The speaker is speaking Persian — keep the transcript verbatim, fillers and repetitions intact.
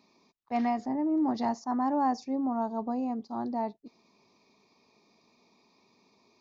به نظرم این مجسمه رو از روی مراقبای امتحان در